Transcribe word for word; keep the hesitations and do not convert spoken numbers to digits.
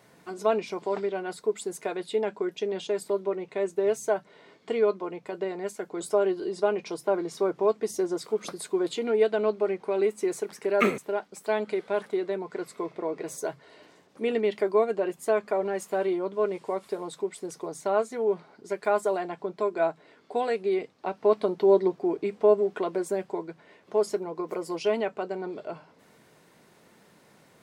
zvanično formirana skupštinska većina koju čine šest odbornika es de esa, tri odbornika de en esa koji stvari zvanično stavili svoje potpise za skupštinsku većinu, jedan odbornik koalicije Srpske radne stranke i Partije demokratskog progresa. Milimirka Govedarica kao najstariji odbornik u aktuelnom skupštinskom sazivu zakazala je nakon toga kolegij, a potom tu odluku i povukla bez nekog posebnog obrazloženja, pa da nam